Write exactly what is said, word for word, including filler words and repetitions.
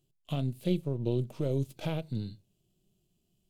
unfavorable growth pattern.